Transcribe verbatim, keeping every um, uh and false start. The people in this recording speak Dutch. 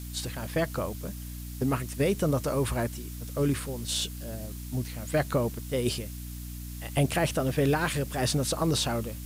te gaan verkopen. De markt weet dan dat de overheid die, dat oliefonds uh, moet gaan verkopen tegen... en krijgt dan een veel lagere prijs dan dat ze anders zouden